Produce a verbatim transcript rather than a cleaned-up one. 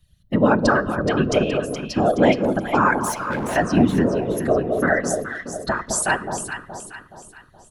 They walked on for many days until at length the fox, as usual, was going first, stopped suddenly.